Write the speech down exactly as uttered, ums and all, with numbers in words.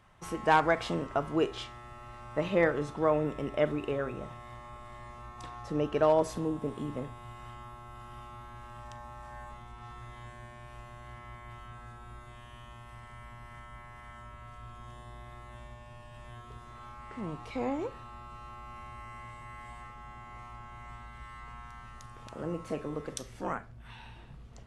direction of which the hair is growing in every area to make it all smooth and even. Okay. Let me take a look at the front.